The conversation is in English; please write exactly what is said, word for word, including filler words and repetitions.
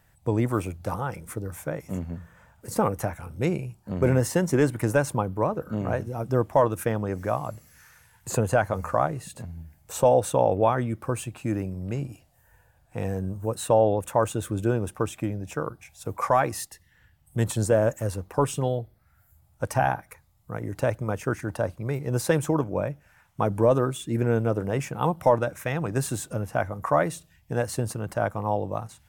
believers are dying for their faith. Mm-hmm. It's not an attack on me, mm-hmm. but in a sense it is, because that's my brother, mm-hmm. right? They're a part of the family of God. It's an attack on Christ. Mm-hmm. Saul, Saul, why are you persecuting me? And what Saul of Tarsus was doing was persecuting the church. So Christ mentions that as a personal attack, right? You're attacking my church, you're attacking me. In the same sort of way, my brothers, even in another nation, I'm a part of that family. This is an attack on Christ, in that sense, an attack on all of us.